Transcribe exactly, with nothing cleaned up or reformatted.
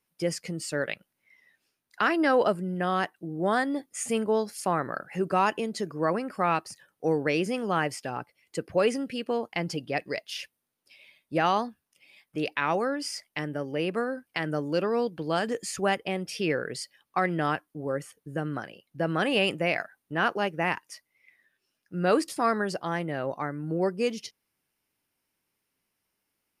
disconcerting. I know of not one single farmer who got into growing crops or raising livestock to poison people and to get rich. Y'all, the hours and the labor and the literal blood, sweat, and tears are not worth the money. The money ain't there. Not like that. Most farmers I know are mortgaged